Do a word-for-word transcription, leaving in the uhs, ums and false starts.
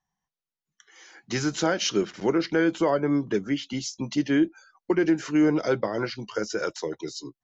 Diese Zeitschrift wurde schnell zu einem der wichtigsten Titel unter den frühen albanischen Presseerzeugnissen.